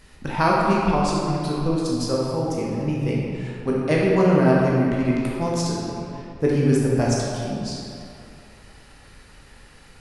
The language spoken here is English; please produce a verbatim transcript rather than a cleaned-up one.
But how could he possibly have supposed himself faulty in anything, when everyone around him repeated constantly that he was the best of kings?